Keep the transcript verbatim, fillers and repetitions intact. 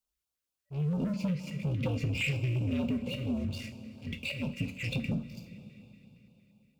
I also several dozen heavy mounted cubes and countless particles.